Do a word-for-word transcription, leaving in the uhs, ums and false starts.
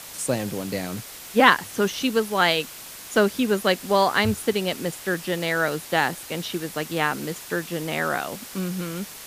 slammed one down. Yeah, so she was like, so he was like, well, I'm sitting at Mister Gennaro's desk. And she was like, yeah, Mister Gennaro. Mm-hmm.